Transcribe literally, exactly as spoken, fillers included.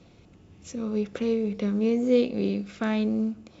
so we play with the music we find